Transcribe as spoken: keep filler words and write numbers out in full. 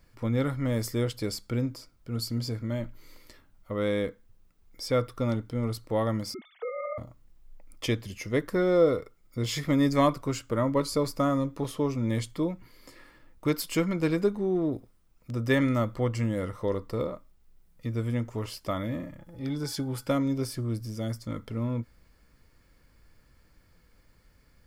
планирахме следващия спринт, примерно си мислехме, абе, сега тук, нали, примерно, разполагаме с четири човека, решихме ние двамата, кой ще правим, обаче сега остане на по-сложно нещо, което се чухме дали да го дадем на по-джуниор хората и да видим какво ще стане, или да си го оставим ние да си го издизайнстваме, примерно.